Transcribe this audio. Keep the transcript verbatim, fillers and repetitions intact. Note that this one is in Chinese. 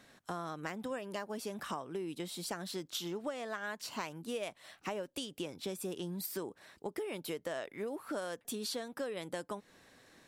呃，蛮多人应该会先考虑就是像是职位啦、产业还有地点这些因素。我个人觉得如何提升个人的工